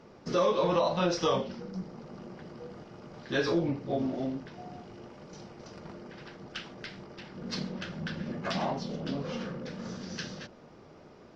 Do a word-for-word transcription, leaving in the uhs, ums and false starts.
Da unten, aber der Adler ist da. Der ist oben, oben, oben. Ganz wurscht.